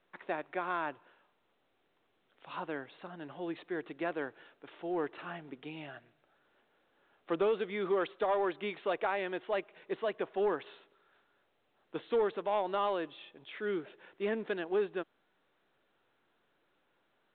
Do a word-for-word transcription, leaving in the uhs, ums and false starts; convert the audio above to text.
that God, Father, Son, and Holy Spirit together before time began. For those of you who are Star Wars geeks like I am, it's like it's like the Force, the source of all knowledge and truth, the infinite wisdom.